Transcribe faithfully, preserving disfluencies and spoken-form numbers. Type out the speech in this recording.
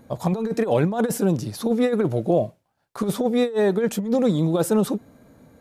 관광객들이 얼마를 쓰는지 소비액을 보고 그 소비액을 주민등록 인구가 쓰는 소